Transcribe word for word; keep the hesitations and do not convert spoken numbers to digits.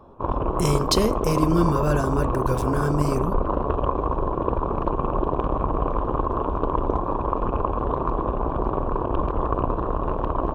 Ente erimu amabala amaddugavu n'ameeru.